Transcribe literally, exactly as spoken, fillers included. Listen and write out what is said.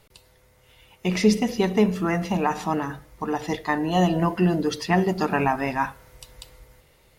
Existe cierta influencia en la zona, por la cercanía del núcleo industrial de Torrelavega.